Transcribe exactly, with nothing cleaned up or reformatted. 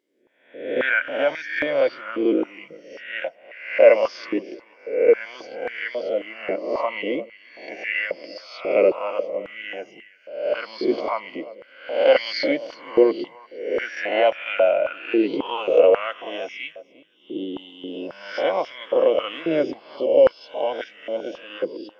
Ya me estoy imaginando hermosito. Tenemos alguna familia que sería pues para todas las familias. Hermosito Family. Hermosito Working, que sería para el equipo de trabajo y así. Y no sé, no se me ocurre otra línea. Supongo que simplemente sería pues